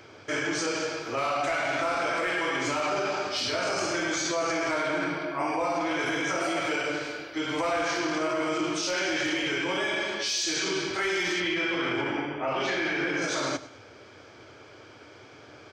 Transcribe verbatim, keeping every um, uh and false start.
depusă la cantitatea preconizată și de asta suntem în situația în care nu am luat în referența, fiindcă pentru Valea Știului am prevăzut șaizeci de mii de tone și se duc treizeci de mii de tone. Aduce referența așa.